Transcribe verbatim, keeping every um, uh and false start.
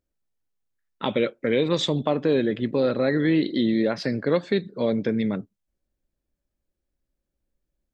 Ah, pero, pero ¿esos son parte del equipo de rugby y hacen CrossFit o entendí mal?